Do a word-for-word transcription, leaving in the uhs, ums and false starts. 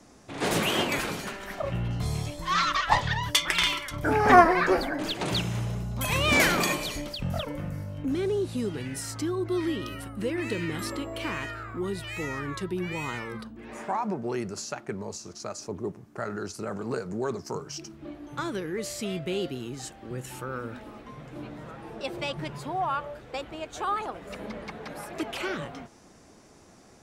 Many humans still believe their domestic cat was born to be wild. Probably the second most successful group of predators that ever lived. We're the first. Others see babies with fur. If they could talk, they'd be a child. The cat